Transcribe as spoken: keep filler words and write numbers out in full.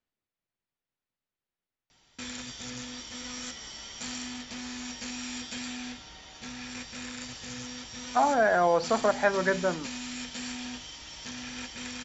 اه هو السفر حلو جدا.